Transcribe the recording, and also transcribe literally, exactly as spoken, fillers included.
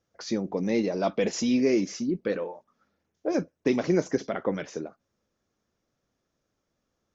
acción con ella. La persigue y sí, pero eh, te imaginas que es para comérsela.